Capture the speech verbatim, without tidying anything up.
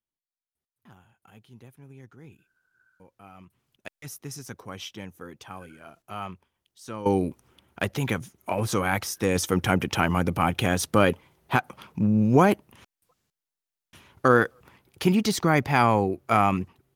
Yeah, I can definitely agree. Oh, Um, I guess this is a question for Talia. Um, so I think I've also asked this from time to time on the podcast, but ha what or can you describe how um